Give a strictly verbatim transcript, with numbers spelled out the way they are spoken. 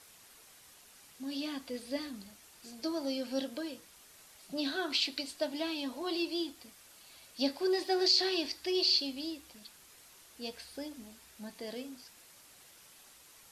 Моя ти земля з долею верби, снігам, що підставляє голі віти, яку не залишає в тиші вітер, як символ материнський.